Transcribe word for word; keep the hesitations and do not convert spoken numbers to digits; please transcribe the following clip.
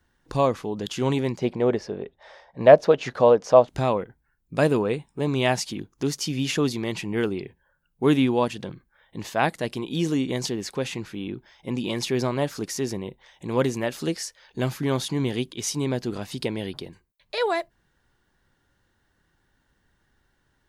powerful that you don't even take notice of it. And that's what you call it soft power. By the way, let me ask you, those T V shows you mentioned earlier, where do you watch them? In fact, I can easily answer this question for you, and the answer is on Netflix, isn't it? And what is Netflix? L'influence numérique et cinématographique américaine. Eh ouais!